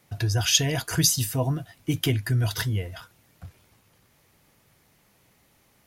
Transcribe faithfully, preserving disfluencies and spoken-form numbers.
Deux archères cruciformes et quelques meurtrières.